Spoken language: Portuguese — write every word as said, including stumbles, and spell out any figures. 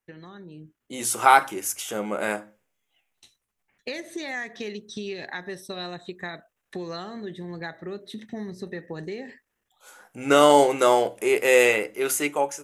O nome? Isso, hackers, que chama, é. Esse é aquele que a pessoa ela fica pulando de um lugar para outro, tipo como um superpoder? Não, não. É, é, eu sei qual que você